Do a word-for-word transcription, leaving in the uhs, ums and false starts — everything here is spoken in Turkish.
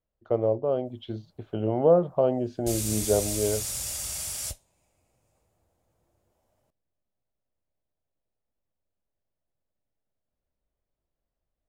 kanalda hangi çizgi film var, hangisini izleyeceğim diye.